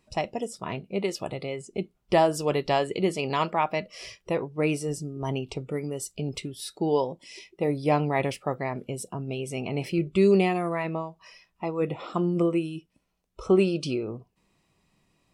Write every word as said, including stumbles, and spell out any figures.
website, but it's fine. It is what it is. It does what it does. It is a nonprofit that raises money to bring this into school. Their Young Writers Program is amazing. And if you do NaNoWriMo, I would humbly plead you